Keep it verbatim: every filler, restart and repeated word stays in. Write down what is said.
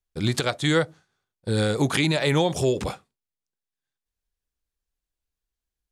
literatuur uh, Oekraïne enorm geholpen.